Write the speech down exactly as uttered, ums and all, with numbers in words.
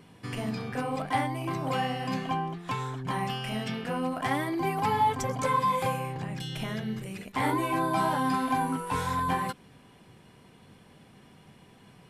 Can go anywhere. I can go anywhere today. I can be anyone.